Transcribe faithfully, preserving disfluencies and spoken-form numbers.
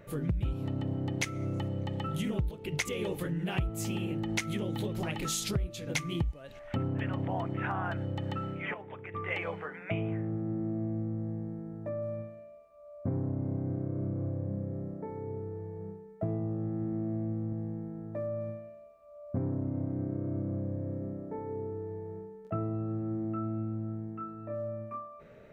for me. You don't look a day over nineteen. You don't look like a stranger to me, but it's been a long time. You don't look a day over me.